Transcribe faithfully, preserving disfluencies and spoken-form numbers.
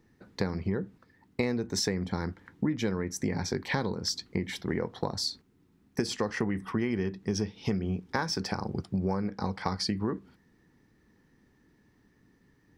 down here, and at the same time regenerates the acid catalyst, H three O plus. This structure we've created is a hemiacetal with one alkoxy group